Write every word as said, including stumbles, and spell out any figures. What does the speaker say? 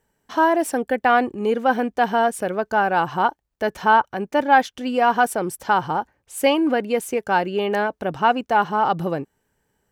आहारसङ्कटान् निर्वहन्तः सर्वकाराः तथा अन्ताराष्ट्रियाः संस्थाः सेन् वर्यस्य कार्येण प्रभाविताः अभवन्।